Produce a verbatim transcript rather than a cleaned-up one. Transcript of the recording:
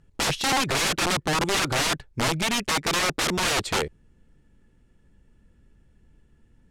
પશ્ચિમી ઘાટ અને પૂર્વીય ઘાટ નીલગિરી ટેકરીઓ પર મળે છે.